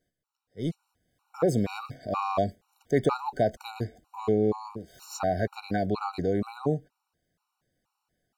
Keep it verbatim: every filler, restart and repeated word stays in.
Rozumiem. Tejto advokátke sa hackeri na budovy do e-mailu